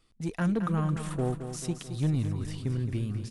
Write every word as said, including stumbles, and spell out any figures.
The underground folk seek union with human beings.